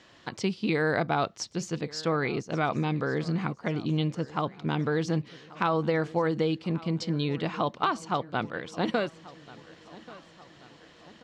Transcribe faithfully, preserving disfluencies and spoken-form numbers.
to hear about specific stories about members and how credit unions have helped members and how therefore they can continue to help us help members. I know it's